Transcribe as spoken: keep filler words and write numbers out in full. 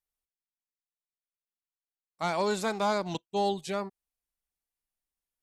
Ha, o yüzden daha mutlu olacağım.